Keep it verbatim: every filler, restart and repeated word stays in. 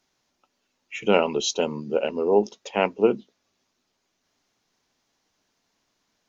Should I understand the Emerald tablet?